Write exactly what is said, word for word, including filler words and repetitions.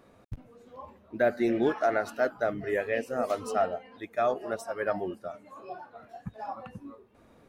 Detingut en estat d'embriaguesa avançada, li cau una severa multa.